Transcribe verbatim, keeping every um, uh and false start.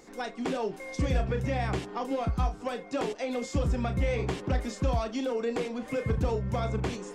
Like you know, straight up and down, I want out front dough. Ain't no shorts in my game. Black the Star, you know the name, we flip it dope, rise and beats.